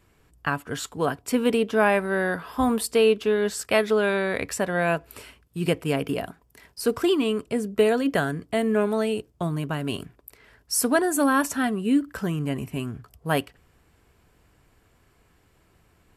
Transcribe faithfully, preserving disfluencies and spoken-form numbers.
after-school activity driver, home stager, scheduler, et cetera. You get the idea. So cleaning is barely done and normally only by me. So when is the last time you cleaned anything? Like